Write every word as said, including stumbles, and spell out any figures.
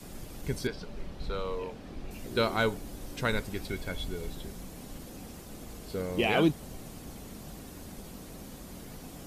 consistently. So I try not to get too attached to those two. So yeah, yeah. I would.